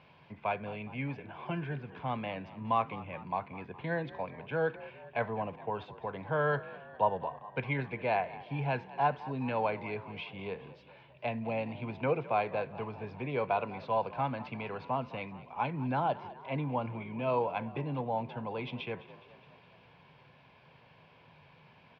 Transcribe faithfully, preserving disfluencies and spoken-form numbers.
five million views and hundreds of comments mocking him, mocking his appearance, calling him a jerk, everyone of course supporting her, blah blah blah. But here's the gag, he has absolutely no idea who she is. And when he was notified that there was this video about him and he saw all the comments, he made a response saying, I'm not anyone who you know, I've been in a long-term relationship.